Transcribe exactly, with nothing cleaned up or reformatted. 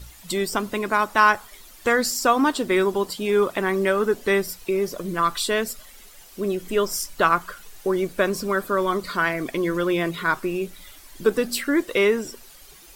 do something about that. There's so much available to you, and I know that this is obnoxious when you feel stuck or you've been somewhere for a long time and you're really unhappy. But the truth is,